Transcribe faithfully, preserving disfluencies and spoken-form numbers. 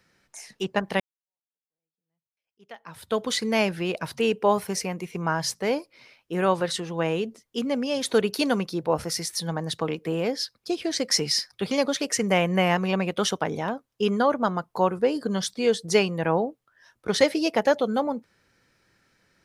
Ήταν τραγικό. Ήταν αυτό που συνέβη, αυτή η υπόθεση, αν τη θυμάστε, η Roe versus Wade, είναι μια ιστορική νομική υπόθεση στις Ηνωμένες Πολιτείες και έχει ως εξής. Το χίλια εννιακόσια εξήντα εννέα, μιλάμε για τόσο παλιά, η Νόρμα Μακκόρβεϊ, γνωστή ως Jane Roe, προσέφυγε κατά των νόμων